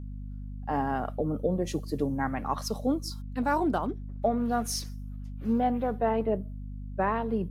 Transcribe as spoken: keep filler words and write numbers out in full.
uh, om een onderzoek te doen naar mijn achtergrond. En waarom dan? Omdat men er bij de Bali